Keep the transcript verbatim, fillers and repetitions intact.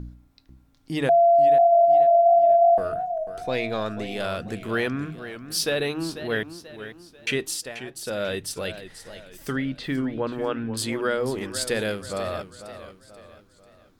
you know, you know, you know, or playing on the uh, the Grim setting where shit stats, uh, it's like three two one one zero instead of uh,